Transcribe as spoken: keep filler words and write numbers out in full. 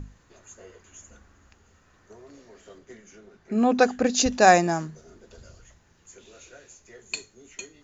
ну так прочитай нам